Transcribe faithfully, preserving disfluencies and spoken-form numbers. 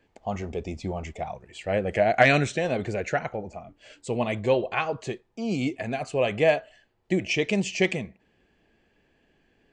one fifty, two hundred calories, right? Like I, I understand that because I track all the time. So when I go out to eat and that's what I get, dude, chicken's chicken.